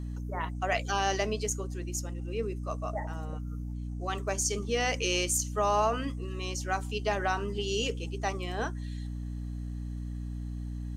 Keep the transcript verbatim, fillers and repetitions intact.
Yeah. All right. Uh, let me just go through this one dulu. Yeah, we've got about yeah. um, one question here is from Miss Rafidah Ramli. Okay, dia tanya,